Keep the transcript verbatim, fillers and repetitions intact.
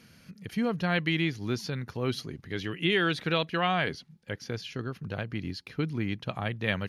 If you have diabetes, listen closely because your ears could help your eyes. Excess sugar from diabetes could lead to eye damage